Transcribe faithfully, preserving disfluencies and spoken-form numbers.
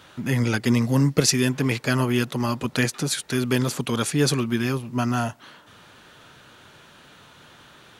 en la que ningún presidente mexicano había tomado protesta. Si ustedes ven las fotografías o los videos, van a